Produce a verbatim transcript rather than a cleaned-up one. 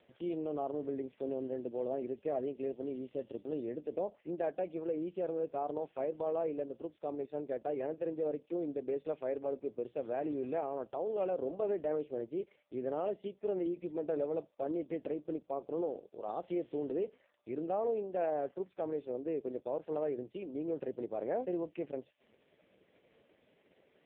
இன்னும் normal buildings கொஞ்சம் ஒன்று ரெண்டு போல தான் இருக்குது. அதையும் கிளியர் பண்ணி ஈஸியாக ட்ரிப்பிளும் எடுத்துட்டோம். இந்த அட்டாக் இவ்வளோ ஈஸியாக இருந்தது காரணம் ஃபயர் பாலா இல்லை இந்த ட்ரூப்ஸ் காம்பினேஷன் கேட்டால் எனக்கு தெரிஞ்ச வரைக்கும் இந்த பேஸில் ஃபயர் பாலுக்கு பெருசாக வேல்யூ இல்லை. ஆனால் டவுனால ரொம்பவே டேமேஜ் பண்ணிச்சு. இதனால் சீக்கிரம் இந்த ஈக்விப்மெண்ட்டை டெவலப் பண்ணிட்டு ட்ரை பண்ணி பார்க்கணும்னு ஒரு ஆசையை தூண்டுது. இருந்தாலும் இந்த ட்ரூப்ஸ் காம்பினேஷன் வந்து கொஞ்சம் பவர்ஃபுல்லாக தான் இருந்துச்சு. நீங்களும் ட்ரை பண்ணி பாருங்கள். சரி, ஓகே ஃப்ரெண்ட்ஸ்.